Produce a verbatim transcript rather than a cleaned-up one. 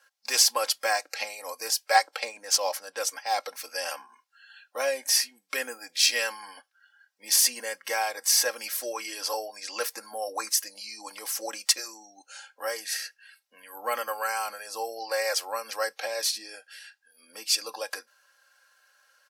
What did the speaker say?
this much back pain or this back pain this often. It doesn't happen for them, right? You've been in the gym, and you see that guy that's seventy-four years old, and he's lifting more weights than you, and you're forty-two, right? And you're running around, and his old ass runs right past you, and makes you look like a